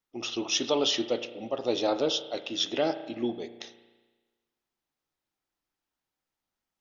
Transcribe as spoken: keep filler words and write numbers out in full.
Construcció de les ciutats bombardejades Aquisgrà i Lübeck.